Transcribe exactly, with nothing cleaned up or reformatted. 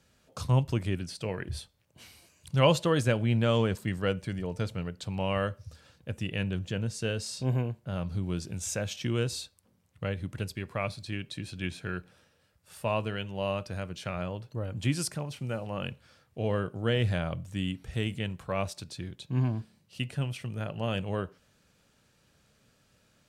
complicated stories. They're all stories that we know if we've read through the Old Testament. But Tamar at the end of Genesis, mm-hmm. um, who was incestuous, right? Who pretends to be a prostitute to seduce her father-in-law to have a child. Right. Jesus comes from that line. Or Rahab, the pagan prostitute. Mm-hmm. He comes from that line. Or